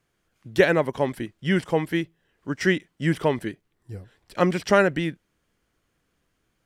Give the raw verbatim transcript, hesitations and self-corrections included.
get another comfy, use comfy, retreat, use comfy. Yeah. I'm just trying to be